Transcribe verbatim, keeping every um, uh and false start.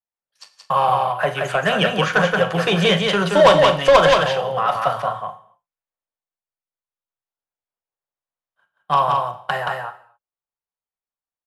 啊，哎，反正也不是也不费劲，就是做那做的时候麻烦哈。啊，哎呀哎呀。